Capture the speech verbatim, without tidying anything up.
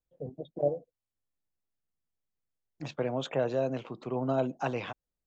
Esperemos que, esperemos que haya en el futuro una al- alejada